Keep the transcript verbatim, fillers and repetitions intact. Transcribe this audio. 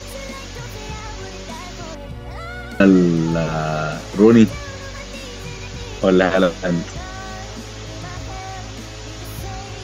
روني ولا هالاند؟